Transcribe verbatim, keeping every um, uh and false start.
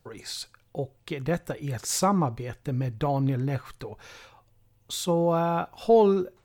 Stories. Och detta är ett samarbete med Daniel Lehto. Så uh, håll